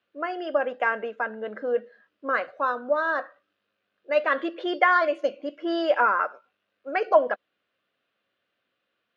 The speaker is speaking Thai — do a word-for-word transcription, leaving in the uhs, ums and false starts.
ไม่มีบริการรีฟันเงินคืนหมายความว่าในการที่พี่ได้ในสิ่งที่พี่อ่าไม่ตรงกับ